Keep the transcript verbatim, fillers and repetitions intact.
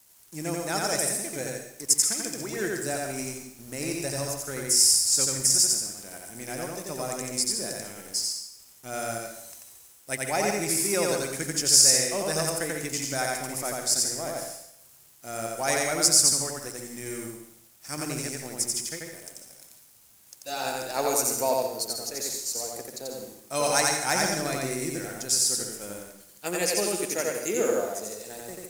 You know, now that I think of it, it's kind of weird that we made the health crates so consistent like that. I mean, I don't think a lot of games do that nowadays. Uh, like, why did we feel that we could just say, oh, the health crate gives you back twenty-five percent of your life? Uh, why, why was it so important that you knew how many hit points each crate had? Uh, I wasn't involved in those conversations, so I couldn't tell you. Oh, I, I have no idea either. I'm just sort of... Uh, I mean, I suppose we could try to theorize it, and I think